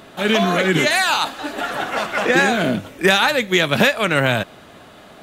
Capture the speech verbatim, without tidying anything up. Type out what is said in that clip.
I didn't oh, write it. Yeah. yeah. Yeah. Yeah, I think we have a hit on our hands.